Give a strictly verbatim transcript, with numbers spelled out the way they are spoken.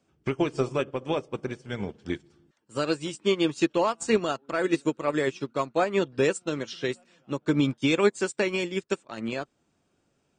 Приходится ждать по двадцать, по тридцать минут лифт. За разъяснением ситуации мы отправились в управляющую компанию ДЭС номер шесть, но комментировать состояние лифтов они